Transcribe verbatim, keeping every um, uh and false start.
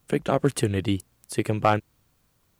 opportunity to combine